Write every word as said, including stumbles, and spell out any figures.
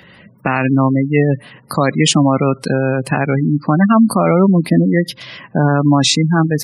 برنامه کاری شما رو طراحی میکنه، هم کارا رو ممکنه یک ماشین هم